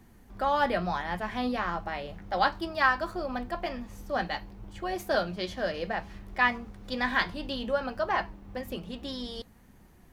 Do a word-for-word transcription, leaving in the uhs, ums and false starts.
ก็เดี๋ยวหมอนะจะให้ยาไปแต่ว่ากินยาก็คือมันก็เป็นส่วนแบบช่วยเสริมเฉยๆแบบการกินอาหารที่ดีด้วยมันก็แบบเป็นสิ่งที่ดี